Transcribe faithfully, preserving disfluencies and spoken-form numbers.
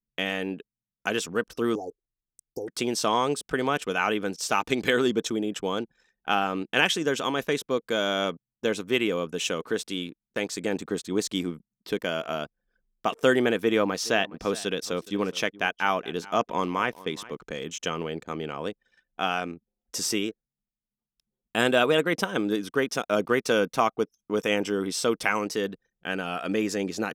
and I just ripped through like thirteen songs pretty much without even stopping barely between each one. Um, and actually, there's on my Facebook, uh, there's a video of the show. Christy, thanks again to Christy Whiskey, who took a, a about thirty minute video of my set and posted it. So if you want to check that out, it is up on my Facebook page, John Wayne Comunale, um, to see. And uh, we had a great time. It was great, to, uh, great to talk with, with Andrew. He's so talented and uh, amazing. He's not